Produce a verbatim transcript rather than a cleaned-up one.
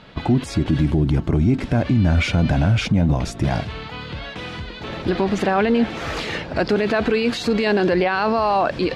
Kuc je tudi vodja projekta in naša današnja gostja. Lepo pozdravljeni. Torej, ta projekt Študija na daljavo